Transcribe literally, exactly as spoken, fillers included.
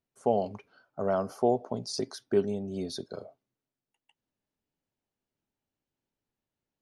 formed around four point six billion years ago.